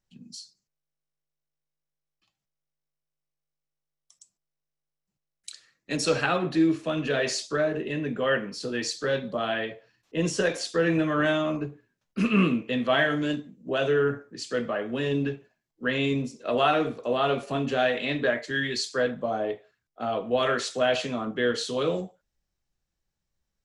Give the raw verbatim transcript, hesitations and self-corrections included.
And so how do fungi spread in the garden? So they spread by insects spreading them around, environment, weather, they spread by wind, rain. A lot of, a lot of fungi and bacteria spread by uh, water splashing on bare soil.